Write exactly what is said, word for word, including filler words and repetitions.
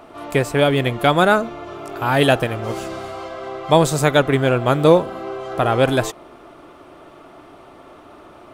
que se vea bien en cámara. Ahí la tenemos. Vamos a sacar primero el mando para verla así.